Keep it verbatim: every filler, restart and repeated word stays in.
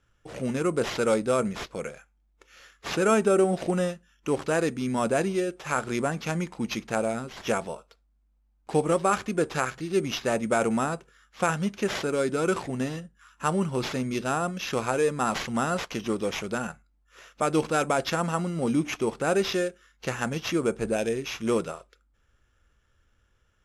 خونه رو به سرایدار میسپره. سرایدار اون خونه دختر بیمادریه، تقریبا کمی کوچکتر از جواد. کبرا وقتی به تحقیق بیشتری بر اومد فهمید که سرایدار خونه همون حسین بیغم شوهر معصومه است که جدا شدن و دختر بچه هم همون ملوک دخترشه که همه چی رو به پدرش لو داد.